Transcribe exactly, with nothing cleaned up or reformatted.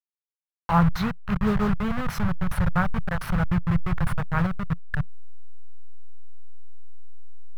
Oggi i due volumi sono conservati presso la Biblioteca Statale di Lucca.